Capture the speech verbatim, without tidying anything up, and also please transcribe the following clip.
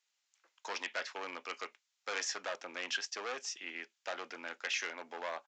кожні п'ять хвилин, наприклад, пересідати на інший стілець, і та людина, яка щойно була